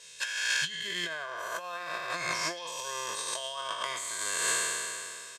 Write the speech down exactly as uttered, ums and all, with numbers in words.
You can now find Crossroads on Instagram.